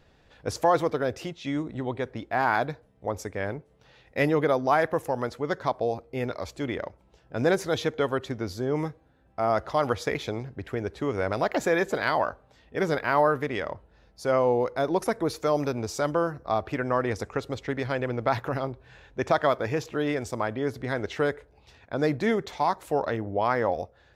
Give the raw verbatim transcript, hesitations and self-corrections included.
As far as what they're going to teach you, you will get the ad once again, and you'll get a live performance with a couple in a studio. And then it's going to shift over to the Zoom uh, conversation between the two of them. And like I said, it's an hour. It is an hour video. So it looks like it was filmed in December. Uh, Peter Nardi has a Christmas tree behind him in the background. They talk about the history and some ideas behind the trick. And they do talk for a while.